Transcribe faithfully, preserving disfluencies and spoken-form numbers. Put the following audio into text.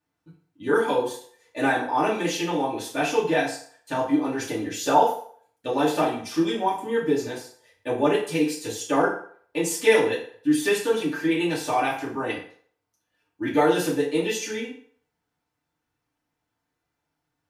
your host, and I am on a mission along with special guests to help you understand yourself, the lifestyle you truly want from your business, and what it takes to start and scale it through systems and creating a sought-after brand. Regardless of the industry